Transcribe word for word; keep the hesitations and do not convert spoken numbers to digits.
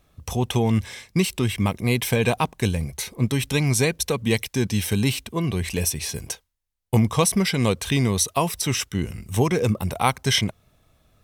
Protonen nicht durch Magnetfelder abgelenkt und durchdringen selbst Objekte, die für Licht undurchlässig sind. Um kosmische Neutrinos aufzuspüren, wurde im antarktischen